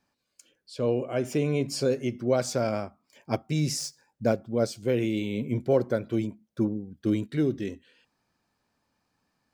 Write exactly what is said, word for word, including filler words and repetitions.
So I think it's a, it was a, a piece that was very important to in, to to include.